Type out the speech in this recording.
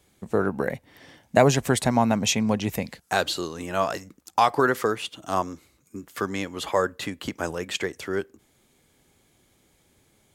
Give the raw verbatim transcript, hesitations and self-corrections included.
vertebrae. That was your first time on that machine. What'd you think? Absolutely. You know, I, awkward at first. Um, for me, it was hard to keep my legs straight through it.